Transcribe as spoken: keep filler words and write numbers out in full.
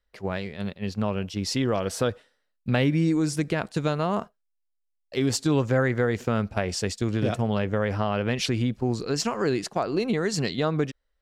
away and, and is not a G C rider. So maybe it was the gap to Van Aert. It was still a very, very firm pace. They still did yeah. the Tourmalet very hard. Eventually he pulls, it's not really, it's quite linear, isn't it? Jumbo